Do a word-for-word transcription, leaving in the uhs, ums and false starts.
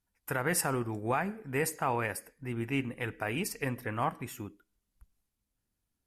Travessa l'Uruguai d'est a oest, dividint el país entre nord i sud.